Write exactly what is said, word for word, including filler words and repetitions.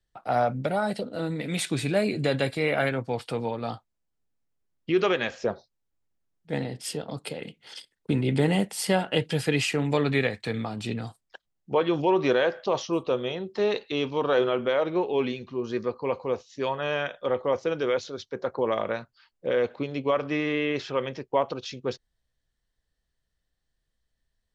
A Brighton, eh, mi mi scusi, lei da, da che aeroporto vola? Io da Venezia. Venezia, ok. Quindi Venezia e preferisce un volo diretto, immagino. Voglio un volo diretto assolutamente e vorrei un albergo all inclusive con la colazione. La colazione deve essere spettacolare. Eh, quindi guardi solamente quattro cinque